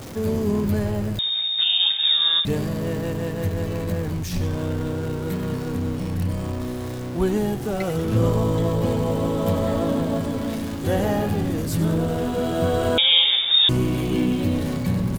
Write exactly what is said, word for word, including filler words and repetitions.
With the Lord there is mercy.